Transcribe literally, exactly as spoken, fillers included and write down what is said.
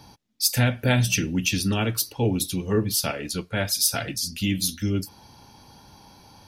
Steppe pasture which is not exposed to herbicides or pesticides gives good